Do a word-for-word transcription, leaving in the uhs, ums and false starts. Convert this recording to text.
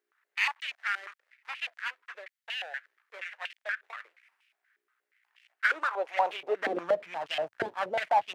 Oftentimes, you should come to the soul in a third party. I'm not with one who did that and recognized that. As a matter of fact,